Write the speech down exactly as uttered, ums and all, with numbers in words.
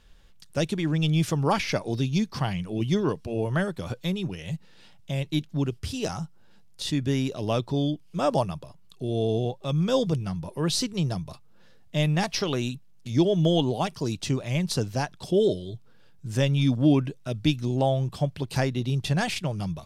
They could be ringing you from Russia or the Ukraine or Europe or America, anywhere, and it would appear to be a local mobile number or a Melbourne number or a Sydney number. And naturally, you're more likely to answer that call than you would a big, long, complicated international number.